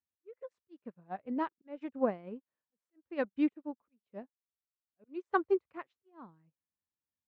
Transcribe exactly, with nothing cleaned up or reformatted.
You can speak of her in that measured way as simply a beautiful creature, only something to catch the eye.